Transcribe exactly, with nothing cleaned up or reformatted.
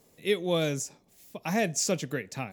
It was, I had such a great time.